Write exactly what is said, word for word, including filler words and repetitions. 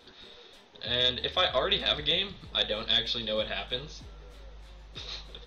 And if I already have a game, I don't actually know what happens.